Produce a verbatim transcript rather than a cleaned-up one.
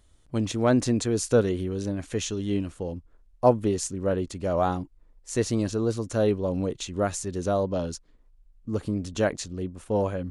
When she went into his study, he was in official uniform, obviously ready to go out, sitting at a little table on which he rested his elbows, looking dejectedly before him.